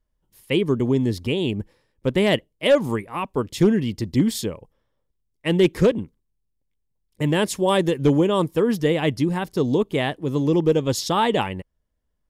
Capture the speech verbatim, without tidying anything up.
favored to win this game, but they had every opportunity to do so, and they couldn't. And that's why the, the win on Thursday, I do have to look at with a little bit of a side eye now.